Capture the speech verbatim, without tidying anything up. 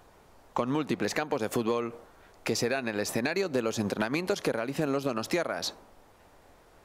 con múltiples campos de fútbol que serán el escenario de los entrenamientos que realicen los donostiarras.